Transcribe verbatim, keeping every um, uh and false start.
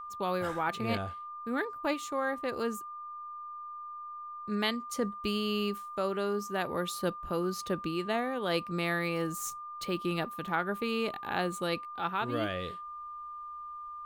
while we were watching yeah. it. We weren't quite sure if it was meant to be photos that were supposed to be there, like Mary is taking up photography as like a hobby, right?